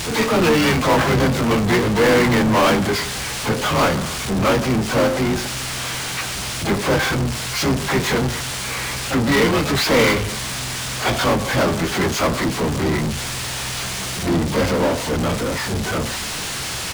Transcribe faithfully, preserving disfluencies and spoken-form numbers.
Particularly incomprehensible, bearing in mind this, the time, the nineteen thirties, depression, soup kitchens, to be able to say, I can't tell between some people being, being better off than others in terms